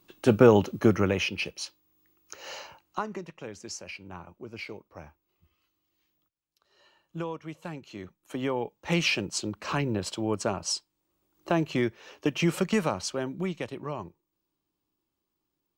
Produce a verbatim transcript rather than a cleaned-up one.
to build good relationships. I'm going to close this session now with a short prayer. Lord, we thank you for your patience and kindness towards us. Thank you that you forgive us when we get it wrong.